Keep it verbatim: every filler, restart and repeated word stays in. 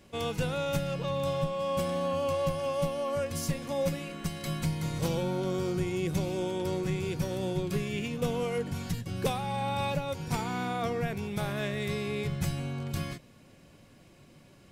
of the Lord. Sing holy, holy, holy, holy Lord, God of power and might.